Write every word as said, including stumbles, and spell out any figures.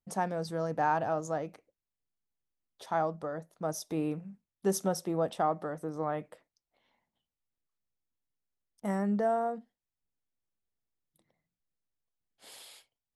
time it was really bad, I was like, childbirth must be, this must be what childbirth is like. And uh